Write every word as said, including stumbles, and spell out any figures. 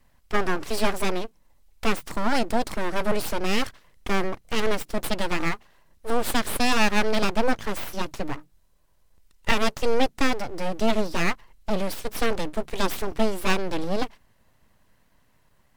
Pendant plusieurs années, Castro et d'autres révolutionnaires, comme Ernesto Che Guevara, vont chercher à ramener la démocratie à Cuba. Avec une méthode de guérilla et le soutien des populations paysannes de l'île,